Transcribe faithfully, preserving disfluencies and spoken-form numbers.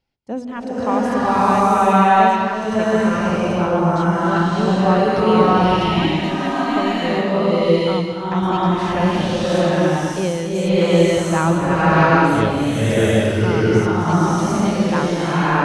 It doesn't have to cost a lot. It doesn't have to take a lot. You want to do what you can. Um, I think has shown is, is the value of